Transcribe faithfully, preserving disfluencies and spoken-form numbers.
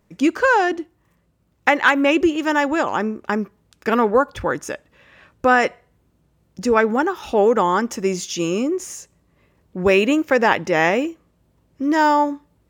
You could, and I maybe even I will. I'm I'm going to work towards it. But do I want to hold on to these jeans waiting for that day? No,